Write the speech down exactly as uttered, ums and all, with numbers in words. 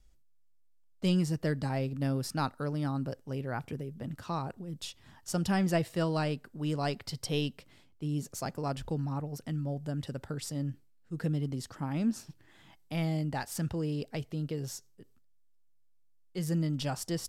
things that they're diagnosed, not early on, but later after they've been caught, which sometimes I feel like we like to take these psychological models and mold them to the person who committed these crimes. And that simply, I think, is is an injustice